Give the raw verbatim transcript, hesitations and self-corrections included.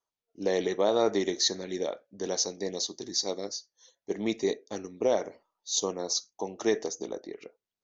La elevada direccionalidad de las antenas utilizadas permite alumbrar zonas concretas de la Tierra.